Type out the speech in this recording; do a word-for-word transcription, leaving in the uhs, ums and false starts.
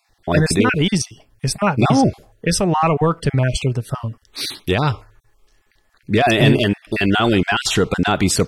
Like and it's it not is. easy. It's not no. easy. It's a lot of work to master the phone. Yeah. Yeah, and, and, and not only master it, but not be so